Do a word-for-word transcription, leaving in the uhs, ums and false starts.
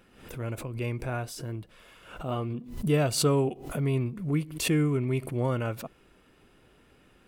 through N F L Game Pass. And um, yeah, so I mean, week two and week one, I've